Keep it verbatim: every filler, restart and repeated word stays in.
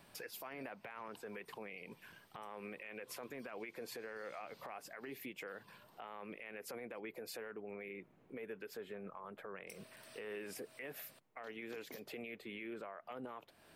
It's finding that balance in between, um, and it's something that we consider uh, across every feature, um, and it's something that we considered when we made the decision on Terrain, is if our users continue to use our unoptimized